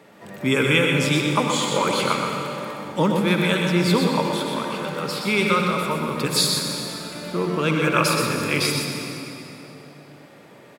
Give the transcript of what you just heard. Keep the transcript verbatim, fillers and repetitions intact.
Wir werden sie ausräuchern. Und wir werden sie so ausräuchern, dass jeder davon nutzt. So bringen wir das in den nächsten